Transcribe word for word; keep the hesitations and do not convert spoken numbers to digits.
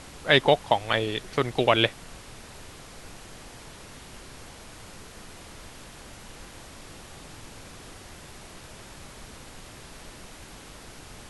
ไอ้ก๊กของไอ้ซุนกวนเลย